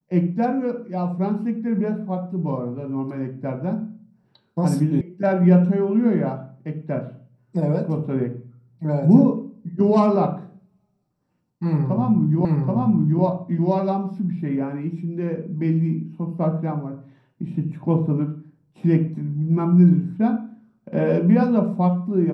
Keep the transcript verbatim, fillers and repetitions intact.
Ekler ve ya Fransız ekleri biraz farklı bu arada normal eklerden. Hani Nasıl bizim bir? ekler yatay oluyor ya ekler. Evet. Rotary. Evet. Bu yuvarlak. Hmm. Tamam mı? Yuva, hmm. Tamam mı? Yuva, yuvarlamsı bir şey yani içinde belli soslar falan var. İşte çikolatadır, çilektir, bilmem nedir falan. Ee, biraz da farklı